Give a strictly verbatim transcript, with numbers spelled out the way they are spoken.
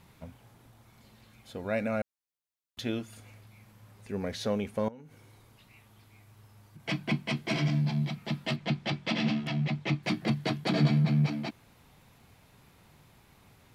So right now I have Bluetooth through my Sony phone.